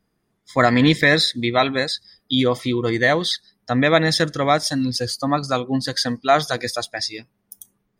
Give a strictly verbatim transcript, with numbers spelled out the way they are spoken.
Foraminífers, bivalves i ofiuroïdeus també van ésser trobats en els estómacs d'alguns exemplars d'aquesta espècie.